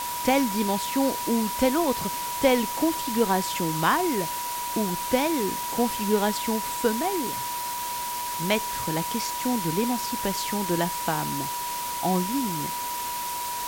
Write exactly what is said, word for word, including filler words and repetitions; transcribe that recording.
telle dimension ou telle autre, telle configuration mâle ou telle configuration femelle. Mettre la question de l'émancipation de la femme en ligne